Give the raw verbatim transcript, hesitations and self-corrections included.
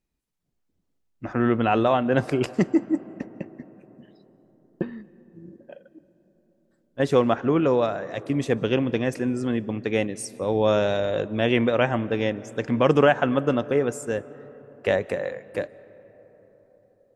نحن اللي بنعلقه عندنا في ال... ماشي. هو المحلول هو اكيد مش هيبقى غير متجانس، لان لازم يبقى متجانس، فهو دماغي بقى رايح على المتجانس، لكن برضه رايح على الماده النقيه بس. ك ك ك